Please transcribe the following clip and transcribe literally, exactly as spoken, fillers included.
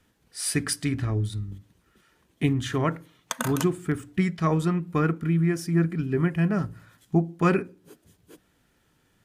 Sixty thousand. In short वो जो fifty thousand पर प्रीवियस ईयर की लिमिट है ना, वो पर